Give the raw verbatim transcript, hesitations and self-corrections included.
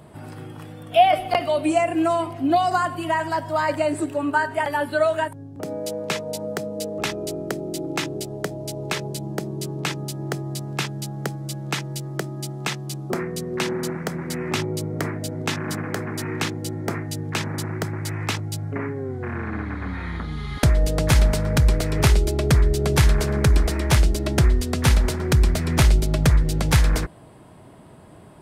Este gobierno no va a tirar la toalla en su combate a las drogas.